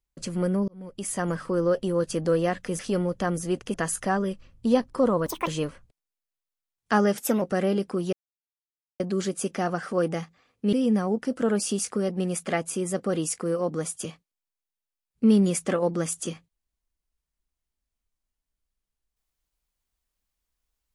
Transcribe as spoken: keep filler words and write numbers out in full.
в минулому і саме хуйло і оті доярки з йому там звідки таскали, як корова жив. Але в цьому переліку є дуже цікава хвойда – міністр науки проросійської адміністрації Запорізької області. Міністр області.